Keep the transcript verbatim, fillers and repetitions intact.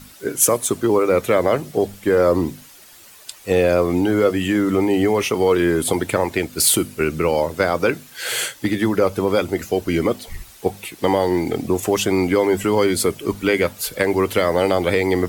Sats upp i år där jag tränar. Och eh, eh, nu över jul och nyår så var det ju som bekant inte superbra väder. Vilket gjorde att det var väldigt mycket folk på gymmet. Och när man då får sin, jag och min fru har ju så ett upplägg att en går och tränar, den andra hänger med